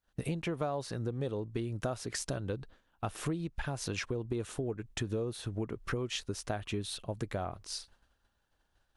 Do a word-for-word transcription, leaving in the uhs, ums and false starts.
the intervals in the middle being thus extended, a free passage will be afforded to those who would approach the statues of the gods.